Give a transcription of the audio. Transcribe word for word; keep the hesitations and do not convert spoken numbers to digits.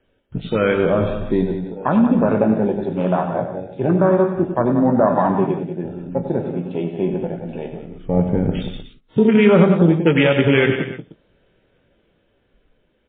ஐந்து வருடங்களுக்கு மேலாக இரண்டாயிரத்தி பதிமூன்றாம் ஆண்டிலிருந்து சத்திர சிகிச்சை செய்து வருகின்றேன். சிறுநீரகம் குறித்த வியாதிகளை எடுத்து